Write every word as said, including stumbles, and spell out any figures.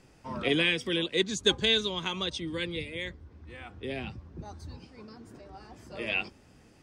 They last pretty. It just depends on how much you run your air. Yeah. Yeah. About two to three months they last. So. Yeah.